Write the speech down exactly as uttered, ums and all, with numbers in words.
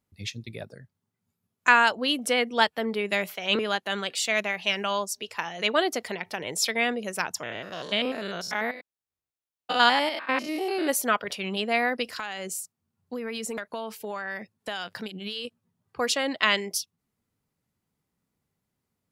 nation together? Uh, we did let them do their thing. We let them like share their handles because they wanted to connect on Instagram because that's where I start. But I did miss an opportunity there because we were using Circle for the community portion, and